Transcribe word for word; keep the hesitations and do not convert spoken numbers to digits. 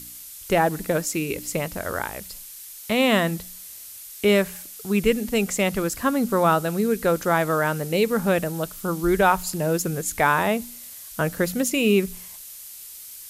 Dad would go see if Santa arrived. And if we didn't think Santa was coming for a while, then we would go drive around the neighborhood and look for Rudolph's nose in the sky on Christmas Eve.